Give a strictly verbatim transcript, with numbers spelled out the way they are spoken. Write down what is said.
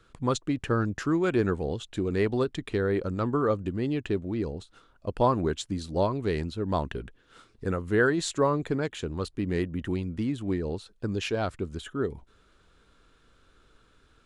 must be turned true at intervals to enable it to carry a number of diminutive wheels upon which these long vanes are mounted, and a very strong connection must be made between these wheels and the shaft of the screw.